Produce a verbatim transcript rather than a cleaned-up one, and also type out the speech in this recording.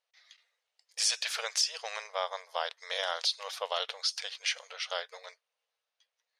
Diese Differenzierungen waren weit mehr als nur verwaltungstechnische Unterscheidungen.